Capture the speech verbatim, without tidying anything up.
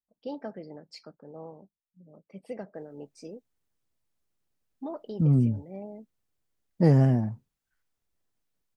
銀閣寺の近くの、あの哲学の道もいいですようん。ね。ええ。